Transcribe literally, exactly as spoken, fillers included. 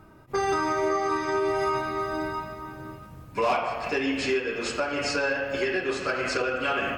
Vlak, který přijede do stanice, jede do stanice Letňany.